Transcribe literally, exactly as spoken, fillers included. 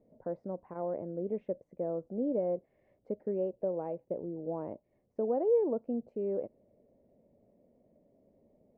personal power and leadership skills needed to create the life that we want. So whether you're looking to